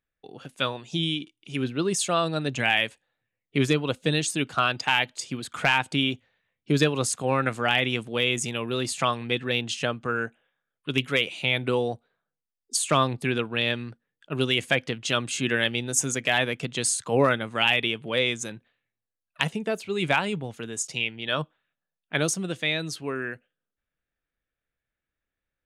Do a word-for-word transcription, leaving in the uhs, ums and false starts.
film, he he was really strong on the drive. He was able to finish through contact. He was crafty. He was able to score in a variety of ways, you know, really strong mid-range jumper, really great handle, strong through the rim, a really effective jump shooter. I mean, this is a guy that could just score in a variety of ways, and I think that's really valuable for this team, you know? I know some of the fans were